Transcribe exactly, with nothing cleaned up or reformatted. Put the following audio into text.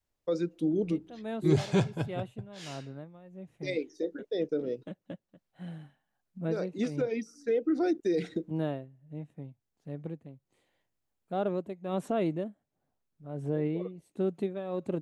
fazer tudo. Tem também os caras que se acham e não é nada, né? Mas enfim. Tem, sempre tem também. Mas, não, isso aí sempre vai ter. Né, enfim, sempre tem. Cara, eu vou ter que dar uma saída. Mas aí, se tu tiver outro